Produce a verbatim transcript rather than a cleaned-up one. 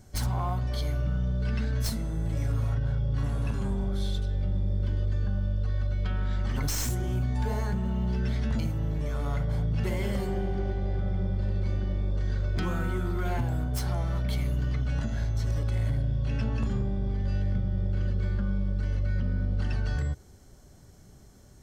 Talking to your ghost, and I'm sleeping in your bed. While you're out talking to the dead.